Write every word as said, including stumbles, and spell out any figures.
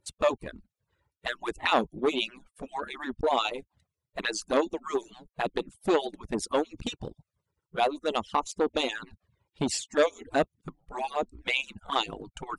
spoken, and without waiting for a reply, and as though the room had been filled with his own people, rather than a hostile band, he strode up the broad main aisle toward